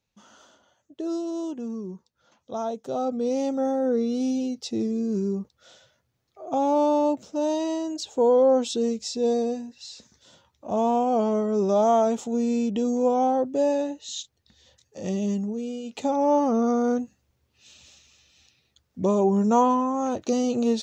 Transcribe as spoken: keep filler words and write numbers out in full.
do do, like a memory too. All plans for success. Our life we do our best, and we can't. But we're not Genghis